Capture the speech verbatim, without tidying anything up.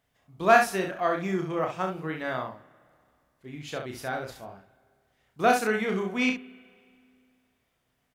Blessed are you who are hungry now, for you shall be satisfied. Blessed are you who weep,